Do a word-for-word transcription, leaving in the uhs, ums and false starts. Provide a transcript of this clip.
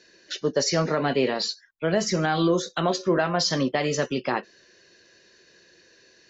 explotacions ramaderes, relacionant-los amb els programes sanitaris aplicats.